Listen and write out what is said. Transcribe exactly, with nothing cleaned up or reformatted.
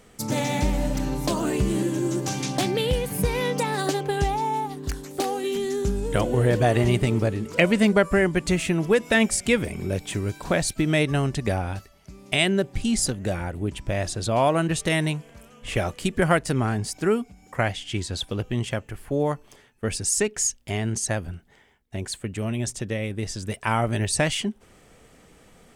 Don't worry about anything, but in everything by prayer and petition with thanksgiving, let your requests be made known to God, and the peace of God, which passes all understanding, shall keep your hearts and minds through Christ Jesus. Philippians chapter four, verses six and seven. Thanks for joining us today. This is the Hour of Intercession.